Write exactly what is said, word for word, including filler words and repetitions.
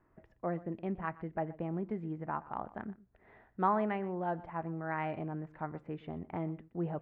or has been impacted by the family disease of alcoholism. Molly and I loved having Mariah in on this conversation, and we hope